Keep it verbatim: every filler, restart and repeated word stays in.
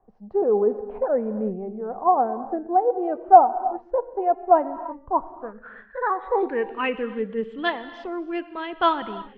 do is carry me in your arms and lay me across or set me upright in some postern, and I'll hold it either with this lance or with my body.